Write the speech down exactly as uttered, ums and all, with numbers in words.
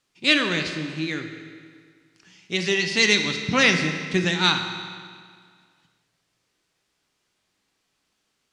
Interesting here is that it said it was pleasant to the eye.